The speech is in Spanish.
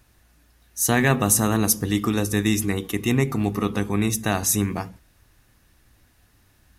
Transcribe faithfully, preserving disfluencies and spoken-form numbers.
Saga basada en las películas de Disney que tiene como protagonista a Simba.